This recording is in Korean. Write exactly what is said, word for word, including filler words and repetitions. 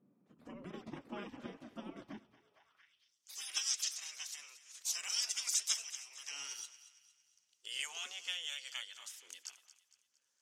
이원익의 얘기가 이렇습니다.